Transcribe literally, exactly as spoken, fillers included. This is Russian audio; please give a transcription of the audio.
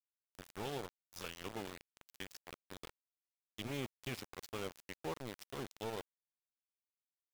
доллара заебывают имеют те же прославянские корни, что и слово